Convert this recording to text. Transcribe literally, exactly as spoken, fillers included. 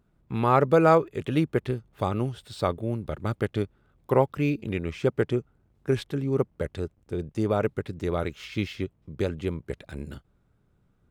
Marble آو Italy پٮ۪ٹھٕ، فانوس تہٕ ساگون برما پٮ۪ٹھٕ، کراکری انڈونیشیا پٮ۪ٹھٕ، کرسٹل یورپ پٮ۪ٹھٕ تہٕ دیوار پٮ۪ٹھٕ دیوارٕکۍ شیشہِ بیلجیم پٮ۪ٹھٕ اننہٕ۔